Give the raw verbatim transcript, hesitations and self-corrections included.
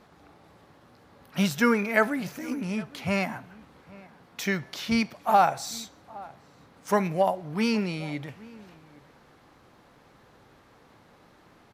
He's doing everything He can to keep us from what we need